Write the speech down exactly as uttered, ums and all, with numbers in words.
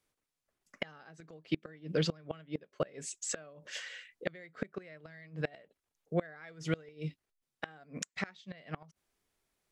Uh, as a goalkeeper, there's only one of you that plays. So yeah, very quickly I learned that where I was really um, passionate and also